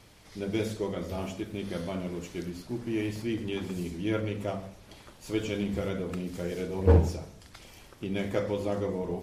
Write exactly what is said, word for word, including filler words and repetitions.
nebeskoga zaštitnika Banjalučke biskupije i svih njezinih vjernika, svećenika, redovnika i redovnica. I neka po zagovoru